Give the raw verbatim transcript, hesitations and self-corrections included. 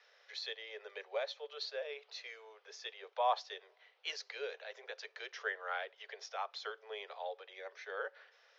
city in the Midwest, we'll just say, to the city of Boston is good. I think that's a good train ride. You can stop certainly in Albany, I'm sure.